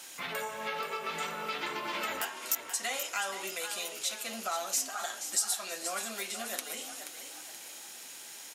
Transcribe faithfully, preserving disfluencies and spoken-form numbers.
Today I will be making chicken ballastata. This is from the northern region of Italy.